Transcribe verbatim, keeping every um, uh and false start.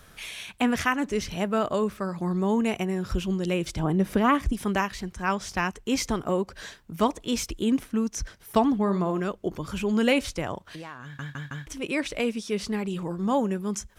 En we gaan het dus hebben over hormonen en een gezonde leefstijl. En de vraag die vandaag centraal staat is dan ook: wat is de invloed van hormonen op een gezonde leefstijl? Ja. Laten we eerst eventjes naar die hormonen. Want